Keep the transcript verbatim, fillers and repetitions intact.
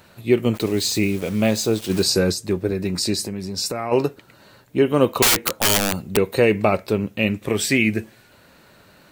you're going to receive a message that says the operating system is installed. You're going to click on the OK button and proceed.